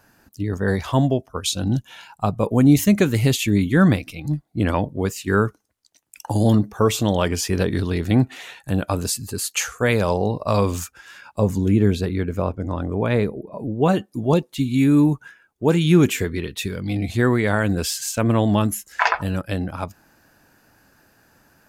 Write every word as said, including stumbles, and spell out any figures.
You're a very humble person. Uh, but when you think of the history you're making, you know, with your own personal legacy that you're leaving and of this, this trail of, of leaders that you're developing along the way, what, what do you, what do you attribute it to? I mean, here we are in this seminal month and, and